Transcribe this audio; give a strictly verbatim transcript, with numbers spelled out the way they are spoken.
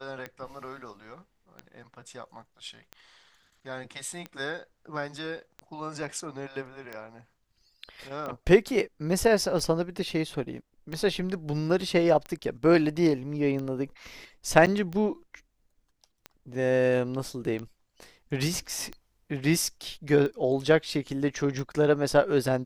reklamlar öyle oluyor. Hani empati yapmak da şey. Yani kesinlikle bence kullanacaksa önerilebilir yani. Ya. Peki mesela sa- sana bir de şey sorayım. Mesela şimdi bunları şey yaptık ya, böyle diyelim yayınladık. Sence bu eee, nasıl diyeyim? Risk risk gö- olacak şekilde çocuklara mesela özen